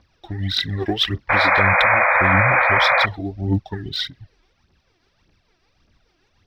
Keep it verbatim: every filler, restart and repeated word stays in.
Комісії на розгляд Президентом України вноситься головою комісії.